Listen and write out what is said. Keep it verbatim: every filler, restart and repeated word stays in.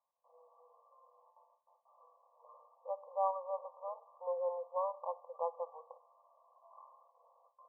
Я тебя уже люблю, но я не знаю, как тебя зовут.